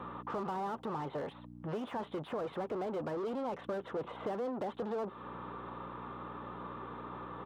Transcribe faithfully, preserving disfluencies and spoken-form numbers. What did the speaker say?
From Bioptimizers, the trusted choice recommended by leading experts with seven best observed